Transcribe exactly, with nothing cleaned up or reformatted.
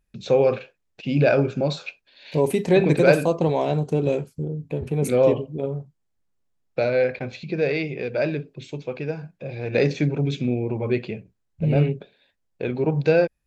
بتصور تقيلة قوي في مصر. هو في ترند فكنت كده في بقى فترة معينة طلع في- كان في ناس كتير اه آه، فكان في كده ايه بقلب بالصدفة كده، آه، لقيت في جروب اسمه روبابيكيا. تمام. مم. الجروب ده